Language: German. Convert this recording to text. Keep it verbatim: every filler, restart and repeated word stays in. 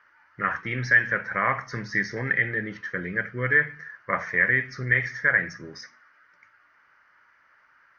Nachdem sein Vertrag zum Saisonende nicht verlängert wurde, war Ferri zunächst vereinslos.